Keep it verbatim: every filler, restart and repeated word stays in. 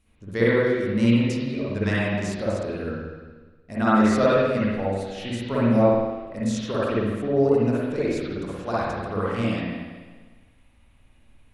The very inanity of the man disgusted her, and on a sudden impulse she sprang up and struck him full in the face with the flat of her hand.